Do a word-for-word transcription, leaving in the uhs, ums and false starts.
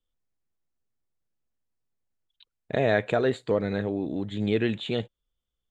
É aquela história, né? O, o dinheiro ele tinha